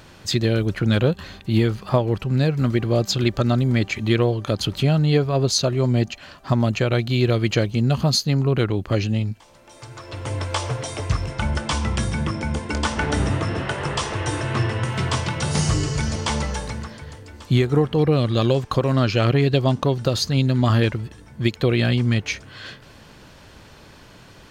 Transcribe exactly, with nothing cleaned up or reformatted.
Ցիդերեգությունները եւ հաղորդումներ նվիրված Լիբանանի մեջ դիրող գացության եւ ավսալյո մեջ համաճարակի իրավիճակին նախանցնիմ լուրերով բաժնին Երկրորդ օրը լալով կորոնա ժահրի հետևանքով տասնինը մահեր Վիկտորիայի մեջ